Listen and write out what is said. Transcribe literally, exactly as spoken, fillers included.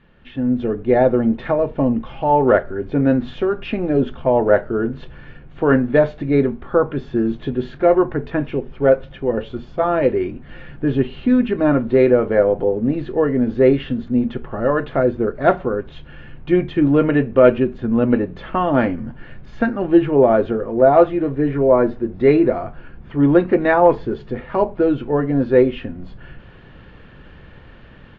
or gathering telephone call records and then searching those call records for investigative purposes to discover potential threats to our society. There's a huge amount of data available, and these organizations need to prioritize their efforts due to limited budgets and limited time. Sentinel Visualizer allows you to visualize the data through link analysis to help those organizations